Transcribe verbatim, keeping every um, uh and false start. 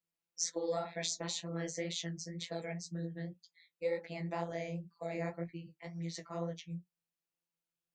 School offers specializations in children's movement, European ballet, choreography, and musicology.